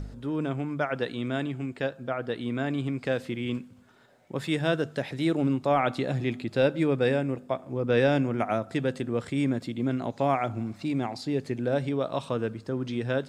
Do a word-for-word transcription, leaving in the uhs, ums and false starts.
دونهم بعد إيمانهم بعد إيمانهم كافرين. وفي هذا التحذير من طاعة أهل الكتاب وبيان وبيان العاقبة الوخيمة لمن أطاعهم في معصية الله وأخذ بتوجيهات